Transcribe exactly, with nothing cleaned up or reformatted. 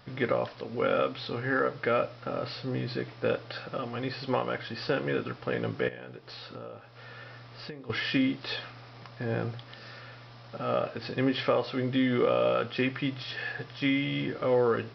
get off the web. So here I've got uh, some music that uh, my niece's mom actually sent me that they're playing in band. It's a single sheet, and uh, it's an image file, so we can do uh, J P G or a